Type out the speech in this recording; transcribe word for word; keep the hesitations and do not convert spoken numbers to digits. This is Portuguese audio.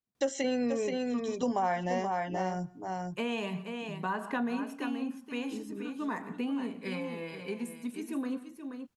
assim, assim, frutos do mar, né? Do mar, né? Na... É, é, basicamente, basicamente tem peixes e frutos do mar. Tem, é, eles dificilmente, dificilmente